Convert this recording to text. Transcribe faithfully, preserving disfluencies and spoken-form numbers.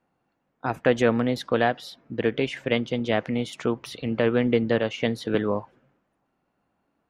After Germany's collapse, British, French and Japanese troops intervened in the Russian Civil War.